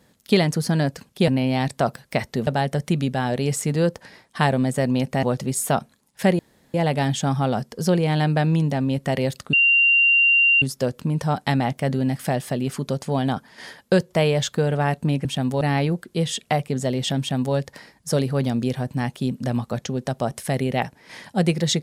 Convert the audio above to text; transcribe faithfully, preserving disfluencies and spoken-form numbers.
kilenc huszonöt Kiernél jártak, kettő vált a Tibi Bauer részidőt, háromezer méter volt vissza. Feri elegánsan haladt, Zoli ellenben minden méterért küzdött, mintha emelkedőnek felfelé futott volna. Öt teljes kör várt még sem volt rájuk, és elképzelésem sem volt, Zoli hogyan bírhatná ki, de makacsul tapadt Ferire. Addigra